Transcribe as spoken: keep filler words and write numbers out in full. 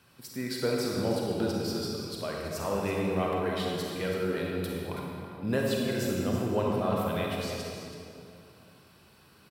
It's the expense of multiple business systems by consolidating your operations together into one. NetSuite is the number one cloud financial system.